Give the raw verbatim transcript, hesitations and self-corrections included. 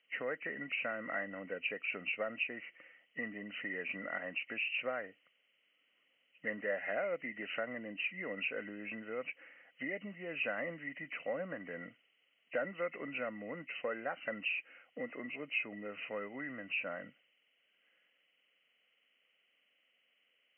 Heute im Psalm hundertsechsundzwanzig in den Versen eins bis zwei. Wenn der Herr die Gefangenen Zions erlösen wird, werden wir sein wie die Träumenden. Dann wird unser Mund voll Lachens und unsere Zunge voll Rühmens sein.